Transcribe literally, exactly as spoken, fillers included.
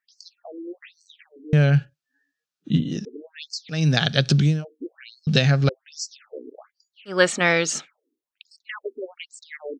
Yeah, y- explain that at the beginning. They have like Hey, listeners.